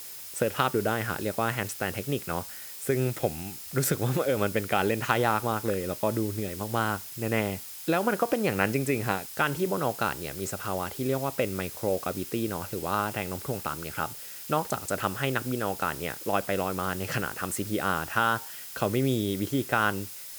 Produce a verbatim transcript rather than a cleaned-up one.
เสิร์ชภาพดูได้ค่ะเรียกว่า handstand technique เนาะซึ่งผมรู้สึกว่าเออมันเป็นการเล่นท่ายากมากเลยแล้วก็ดูเหนื่อยมากๆแน่ๆแล้วมันก็เป็นอย่างนั้นจริงๆค่ะการที่บนอากาศเนี่ยมีสภาวะที่เรียกว่าเป็น microgravity เนาะหรือว่าแรงโน้มถ่วงต่ำเนี่ยครับนอกจากจะทำให้นักบินอวกาศเนี่ยลอยไปลอยมาในขณะทำ ซี พี อาร์ ถ้าเขาไม่มีวิธีการ